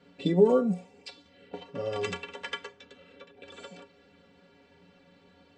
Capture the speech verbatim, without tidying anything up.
keyboard. Um,